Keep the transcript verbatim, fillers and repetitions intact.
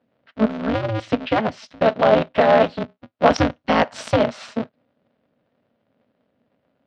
would really suggest that, like, uh, he wasn't that cis.